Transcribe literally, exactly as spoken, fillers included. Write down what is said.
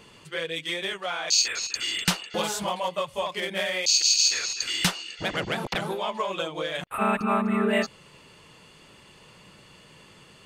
Better get it right. What's my motherfucking name? Who I'm rolling with? Hardmon U S.